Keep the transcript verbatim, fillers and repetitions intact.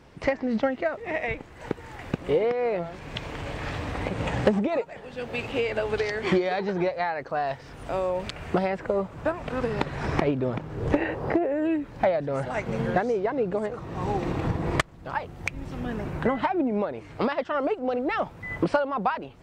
Testing this drink out. Hey. Yeah. Let's get it. That was your big head over there. Yeah, I just got out of class. Oh. My hand's cold. Don't do that. How you doing? Good. How y'all doing? Like y'all need, y'all need to go ahead. Oh. All right. Give me some money. I don't have any money. I'm out here trying to make money now. I'm selling my body.